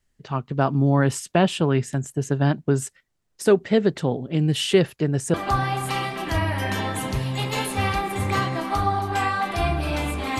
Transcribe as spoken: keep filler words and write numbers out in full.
talked about more, especially since this event was so pivotal in the shift in the civil